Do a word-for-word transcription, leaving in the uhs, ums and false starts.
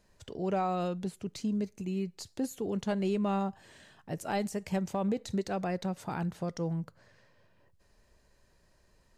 Oder bist du Teammitglied, bist du Unternehmer, als Einzelkämpfer mit Mitarbeiterverantwortung?